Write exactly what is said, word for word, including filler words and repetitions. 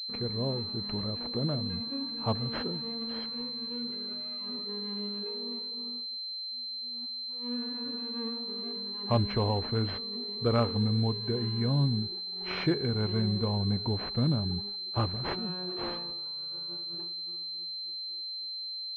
که راه تو رفتنم هوس است. همچو حافظ به رغم مدعیان شعر رندانه گفتنم هوس است.